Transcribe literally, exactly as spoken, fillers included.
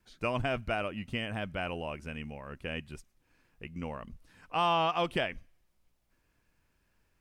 Don't have battle. You can't have battle logs anymore, okay? Just ignore them. Uh, okay.